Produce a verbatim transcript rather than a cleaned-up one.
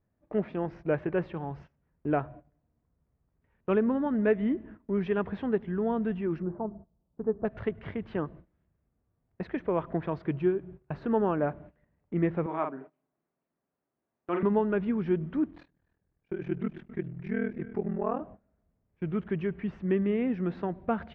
confiance, là, cette assurance, là. Dans les moments de ma vie où j'ai l'impression d'être loin de Dieu, où je me sens peut-être pas très chrétien, est-ce que je peux avoir confiance que Dieu, à ce moment-là, il m'est favorable? Dans les moments de ma vie où je doute, je, je doute que Dieu est pour moi, je doute que Dieu puisse m'aimer, je me sens parti